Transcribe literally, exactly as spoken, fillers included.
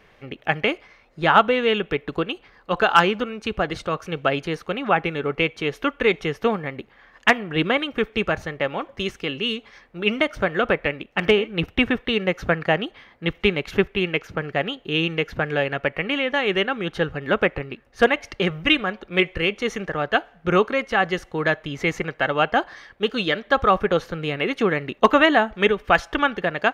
అంటే యాభై వేలు పెట్టుకొని ఒక ఐదు నుంచి పది స్టాక్స్ని బై చేసుకొని వాటిని రొటేట్ చేస్తూ ట్రేడ్ చేస్తూ ఉండండి. And remaining fifty percent amount తీసుకెళ్ళి ఇండెక్స్ ఫండ్లో పెట్టండి. అంటే నిఫ్టీ ఫిఫ్టీ ఇండెక్స్ ఫండ్ కానీ, Nifty next fifty index fund కానీ, ఏ ఇండెక్స్ ఫండ్లో అయినా పెట్టండి, లేదా ఏదైనా మ్యూచువల్ ఫండ్లో పెట్టండి. సో నెక్స్ట్ ఎవ్రీ మంత్ మీరు ట్రేడ్ చేసిన తర్వాత బ్రోకరేజ్ ఛార్జెస్ కూడా తీసేసిన తర్వాత మీకు ఎంత ప్రాఫిట్ వస్తుంది అనేది చూడండి. ఒకవేళ మీరు ఫస్ట్ మంత్ కనుక